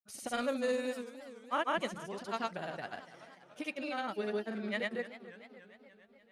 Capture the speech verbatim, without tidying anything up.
some of the audience will talk about that. Kicking off with, with a minute